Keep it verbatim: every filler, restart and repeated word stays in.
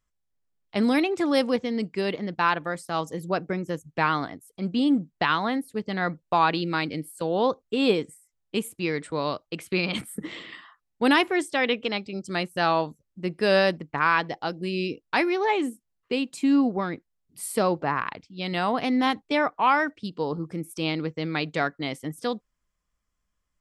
And learning to live within the good and the bad of ourselves is what brings us balance. And being balanced within our body, mind, and soul is a spiritual experience. When I first started connecting to myself, the good, the bad, the ugly, I realized they too weren't so bad, you know, and that there are people who can stand within my darkness and still